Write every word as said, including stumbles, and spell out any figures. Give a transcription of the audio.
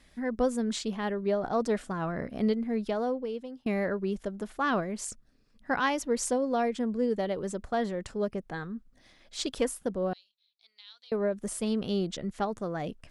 In her bosom she had a real elderflower, and in her yellow waving hair a wreath of the flowers. Her eyes were so large and blue that it was a pleasure to look at them. She kissed the boy, and now they were of the same age and felt alike.